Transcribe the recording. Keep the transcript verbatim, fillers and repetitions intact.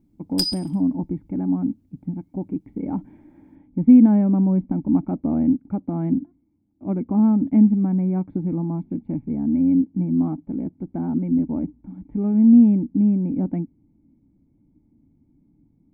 perhoon opiskelemaan itsensä kokiksi. Ja, ja siinä jo mä muistan, kun mä katoin, katoin olikohan ensimmäinen jakso silloin MasterChefia, niin, niin mä ajattelin, että tämä Mimmi voittaa. Sillä oli niin, niin jotenkin